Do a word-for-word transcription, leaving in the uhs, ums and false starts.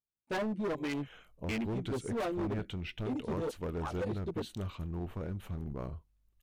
Aufgrund des exponierten Standorts war der Sender bis nach Hannover empfangbar.